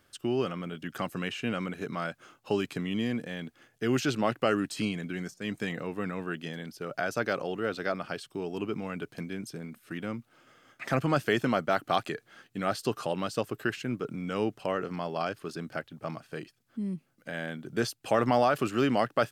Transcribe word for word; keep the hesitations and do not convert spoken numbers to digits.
school, and I'm going to do confirmation. I'm going to hit my Holy Communion, and it was just marked by routine and doing the same thing over and over again. And so as I got older, as I got into high school, a little bit more independence and freedom, I kind of put my faith in my back pocket. You know, I still called myself a Christian, but no part of my life was impacted by my faith. Mm. And this part of my life was really marked by